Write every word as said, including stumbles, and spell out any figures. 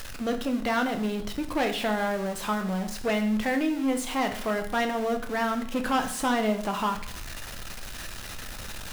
looking down at me to be quite sure I was harmless, when, turning his head for a final look round, he caught sight of the hawk.